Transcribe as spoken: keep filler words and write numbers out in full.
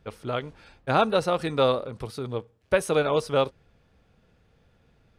der Flaggen. Wir haben das auch in der, in der besseren Auswertung